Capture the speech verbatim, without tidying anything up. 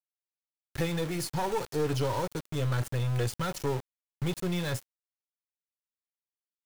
پینویس ها و ارجاعات توی متن این قسمت رو میتونین از